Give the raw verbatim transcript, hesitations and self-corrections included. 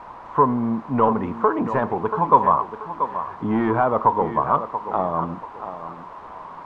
from Normandy. For an example, the coq au vin. You have a coq au vin. Um,